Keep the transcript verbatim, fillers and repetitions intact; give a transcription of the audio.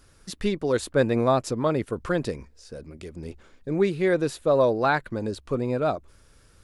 "These people are spending lots of money for printing," said McGivney, "and we hear this fellow Lackman is putting it up.